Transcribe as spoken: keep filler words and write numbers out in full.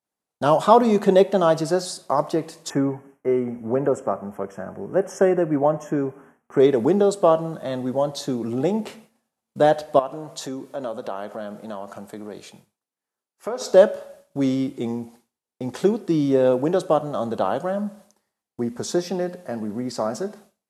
Now, how do you connect an I G S S object to a Windows button, for example? Let's say that we want to create a Windows button and we want to link that button to another diagram in our configuration. First step, we in, include the uh, Windows button on the diagram, we position it and we resize it.